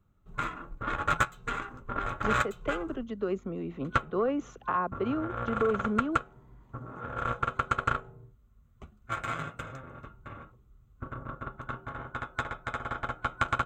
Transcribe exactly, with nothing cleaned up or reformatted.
De setembro de dois mil e vinte e dois a abril de dois mil